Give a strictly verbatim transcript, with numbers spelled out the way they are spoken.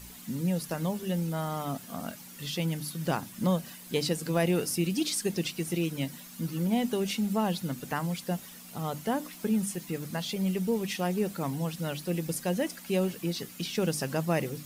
не установлено решением суда. Но я сейчас говорю с юридической точки зрения, но для меня это очень важно, потому что так, в принципе, в отношении любого человека можно что-либо сказать, как я уже я еще раз оговариваю,